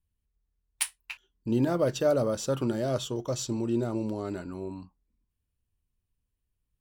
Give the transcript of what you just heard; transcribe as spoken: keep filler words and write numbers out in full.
Nina abakyala basatu naye asooka simulinaamu mwana n'omu.